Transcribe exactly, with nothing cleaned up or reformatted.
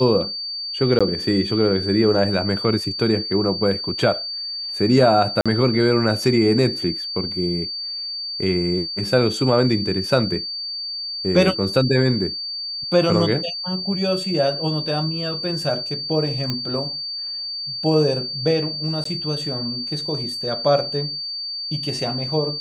duda. Yo creo que sí, yo creo que sería una de las mejores historias que uno puede escuchar. Sería hasta mejor que ver una serie de Netflix, porque eh, es algo sumamente interesante, Pero, eh, constantemente. pero ¿Perdón no te qué? da curiosidad o no te da miedo pensar que, por ejemplo, poder ver una situación que escogiste aparte y que sea mejor